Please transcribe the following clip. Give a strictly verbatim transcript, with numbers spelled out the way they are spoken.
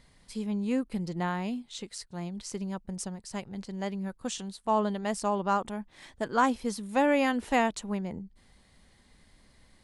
"Even you can deny," she exclaimed, sitting up in some excitement and letting her cushions fall in a mess all about her, "that life is very unfair to women."